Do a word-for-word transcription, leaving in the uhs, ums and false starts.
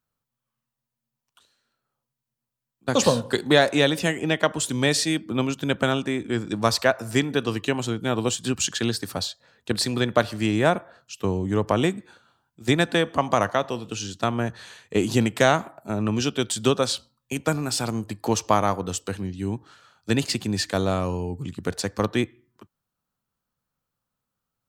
Η αλήθεια είναι κάπου στη μέση. Νομίζω ότι είναι πέναλτι. Βασικά δίνεται το δικαίωμα στο διαιτητή να το δώσει έτσι όπως εξελίσσεται τη φάση. Και από τη στιγμή που δεν υπάρχει βι έι αρ στο Europa League, δίνεται, πάμε παρακάτω, δεν το συζητάμε. Ε, γενικά, νομίζω ότι ο Τσιντότας ήταν ένας αρνητικός παράγοντας του παιχνιδιού. Δεν έχει ξεκινήσει καλά ο goalkeeper Τσεκ, παρότι